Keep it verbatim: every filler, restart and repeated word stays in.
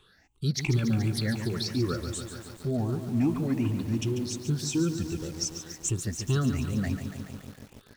Each commemorates Air Force heroes, or noteworthy individuals who served the base since its founding in nineteen ninety.